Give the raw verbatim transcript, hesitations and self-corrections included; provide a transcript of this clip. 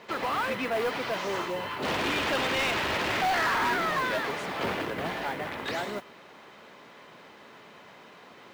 次は避けた方がいいかもね。が遅かったな、あなたやるわ。